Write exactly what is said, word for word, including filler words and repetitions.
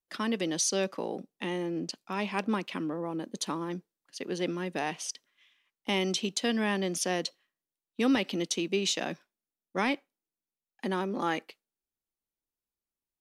kind of in a circle, and I had my camera on at the time because it was in my vest. And he turned around and said, "You're making a T V show, right?" And I'm like,